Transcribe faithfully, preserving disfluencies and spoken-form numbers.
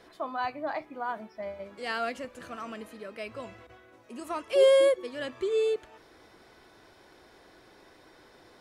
van maken. is wel echt hilarisch, hè. Ja, maar ik zet het gewoon allemaal in de video. Oké, okay, kom. Ik doe van piep. Weet je wel, piep.